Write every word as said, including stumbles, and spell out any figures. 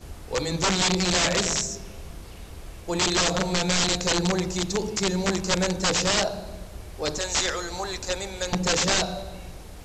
ومن ذل إلى عز. قل اللهم مالك الملك تؤتي الملك من تشاء وتنزع الملك ممن تشاء